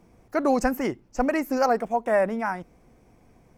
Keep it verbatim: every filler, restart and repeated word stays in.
ก็ดูฉันสิฉันไม่ได้ซื้ออะไรก็เพราะแกนี่ไง